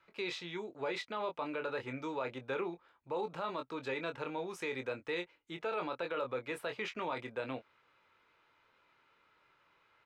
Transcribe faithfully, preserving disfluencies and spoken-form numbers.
ಪುಲಕೇಶಿಯು ವೈಷ್ಣವ ಪಂಗಡದ ಹಿಂದೂವಾಗಿದ್ದರೂ ಬೌದ್ಧ ಮತ್ತು ಜೈನ ಧರ್ಮವೂ ಸೇರಿದಂತೆ ಇತರ ಮತಗಳ ಬಗ್ಗೆ ಸಹಿಷ್ಣುವಾಗಿದ್ದನು.